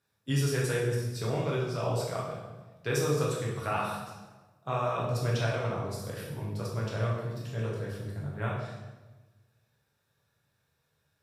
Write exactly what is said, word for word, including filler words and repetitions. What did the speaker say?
Ist es jetzt eine Investition oder ist es eine Ausgabe? Das hat uns dazu gebracht, dass wir Entscheidungen anders treffen und dass wir Entscheidungen richtig schneller treffen können. Ja?